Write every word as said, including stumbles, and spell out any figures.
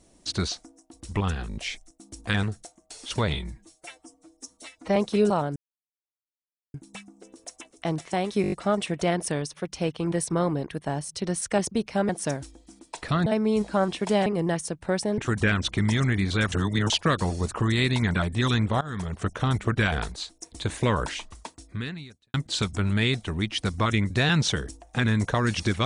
Stas, Blanche, Anne, Swain. Thank you, Lon. And thank you, Contra dancers, for taking this moment with us to discuss Becomancer. Con I mean Contradancing as a person. Contra dance communities everywhere struggle with creating an ideal environment for Contra dance to flourish. Many attempts have been made to reach the budding dancer and encourage development.